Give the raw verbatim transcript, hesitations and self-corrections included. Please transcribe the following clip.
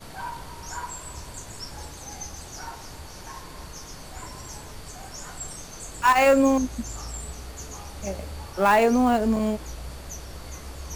Lá eu não. É, lá eu não, eu não